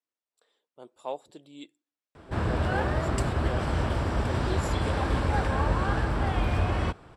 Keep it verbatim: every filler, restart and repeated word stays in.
Man brauchte die Moderatoren nicht mehr.